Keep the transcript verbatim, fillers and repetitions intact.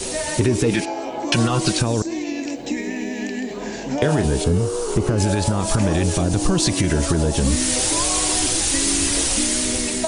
It is a decision not to tolerate their religion because it is not permitted by the persecutor's religion.